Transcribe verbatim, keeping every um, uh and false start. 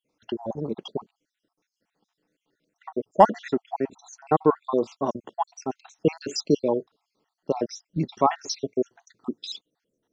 denominator twenty. The fraction of twenty is the number of um, points on the standard scale that you divide the sample into groups.